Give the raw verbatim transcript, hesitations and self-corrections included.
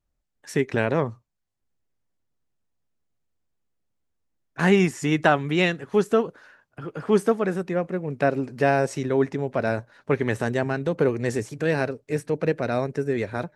Sí, claro. Ay, sí, también. Justo, ju- justo por eso te iba a preguntar ya sí lo último para, porque me están llamando, pero necesito dejar esto preparado antes de viajar.